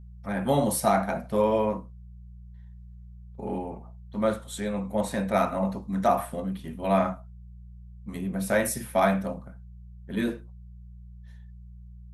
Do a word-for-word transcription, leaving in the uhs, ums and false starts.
É, vamos almoçar, cara. Tô, tô, tô mais conseguindo concentrar, não. Tô com muita fome aqui. Vou lá comer. Mas sai se fala então, cara. Beleza?